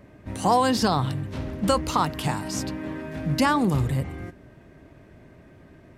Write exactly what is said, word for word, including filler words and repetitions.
Paul is On, the podcast. Download it